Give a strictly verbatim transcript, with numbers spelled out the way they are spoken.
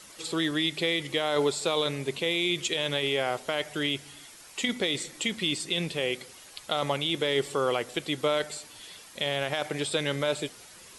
Three reed cage guy was selling the cage and a uh, factory two-piece two-piece intake um, on eBay for like fifty bucks, and I happened to just send him a message.